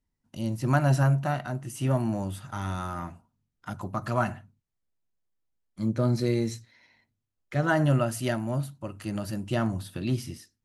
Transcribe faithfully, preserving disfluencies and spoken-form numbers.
En Semana Santa antes íbamos a, a Copacabana. Entonces, cada año lo hacíamos porque nos sentíamos felices.